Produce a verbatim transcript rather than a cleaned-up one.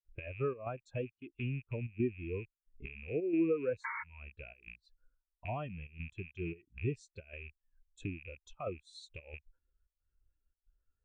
Never I take it in convivial in all the rest of my days. I mean to do it this day to the toast of